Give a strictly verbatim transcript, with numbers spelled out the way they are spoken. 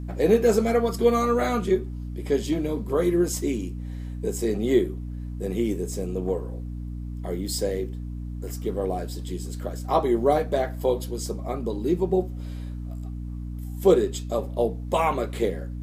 And it doesn't matter what's going on around you, because you know greater is He that's in you than he that's in the world. Are you saved? Let's give our lives to Jesus Christ. I'll be right back, folks, with some unbelievable footage of Obamacare.